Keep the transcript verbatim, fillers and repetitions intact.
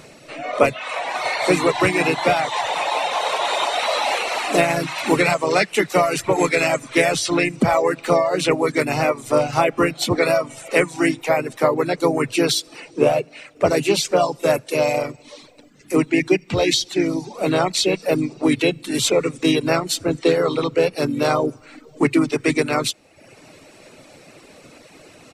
but because we're bringing it back. And we're going to have electric cars, but we're going to have gasoline-powered cars, and we're going to have uh, hybrids. We're going to have every kind of car. We're not going with just that. But I just felt that uh, it would be a good place to announce it, and we did the, sort of the announcement there a little bit, and now we do the big announcement.